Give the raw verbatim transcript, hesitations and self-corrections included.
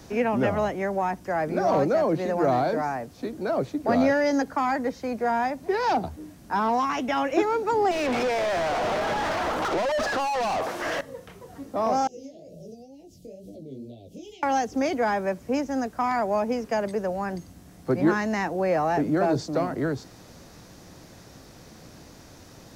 You don't no. never let your wife drive. You no, always no, have to be she the drives. One that drives. She, no, she drives. When you're in the car, does she drive? Yeah. Oh, I don't even believe you. Well, let's call up. Oh. Well, yeah, that's good. I mean, not. He never lets me drive. If he's in the car, well, he's got to be the one but behind that wheel. That but you're the star. Me. You're a